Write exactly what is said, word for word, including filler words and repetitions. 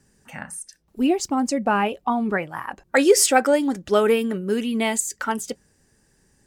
Podcast. We are sponsored by Ombre Lab. Are you struggling with bloating, moodiness, constipation?